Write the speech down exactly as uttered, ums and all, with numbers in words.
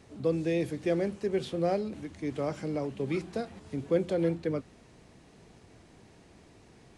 donde efectivamente personal que trabaja en la autopista encuentran entre